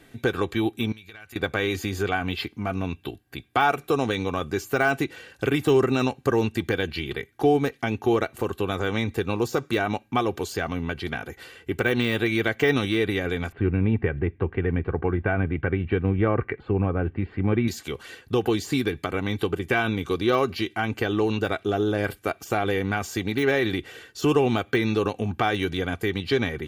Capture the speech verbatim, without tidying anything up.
per lo più immigrati da paesi islamici, ma non tutti. Partono, vengono addestrati, ritornano pronti per agire. Come? Ancora fortunatamente non lo sappiamo, ma lo possiamo immaginare. Il premier iracheno ieri alle Nazioni Unite ha detto che le metropolitane di Parigi e New York sono ad altissimo rischio. Dopo il sì del Parlamento britannico di oggi, anche a Londra l'allerta sale ai massimi livelli. Su Roma pendono un paio di anatemi generici.